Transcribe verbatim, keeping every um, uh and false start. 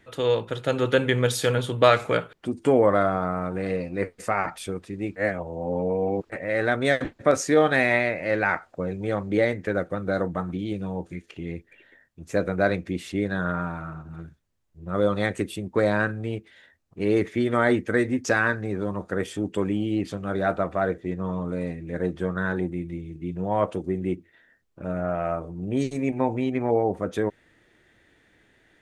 Sto per tanto tempo immersione subacquea. Tuttora le, le faccio, ti dico, eh, ho- eh, la mia passione è, è l'acqua, è il mio ambiente da quando ero bambino, che, che ho iniziato ad andare in piscina, non avevo neanche cinque anni e fino ai tredici anni sono cresciuto lì, sono arrivato a fare fino alle le regionali di, di- di nuoto, quindi eh, minimo, minimo facevo